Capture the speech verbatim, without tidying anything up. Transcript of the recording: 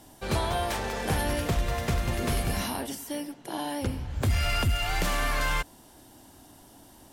Make it hard to say goodbye.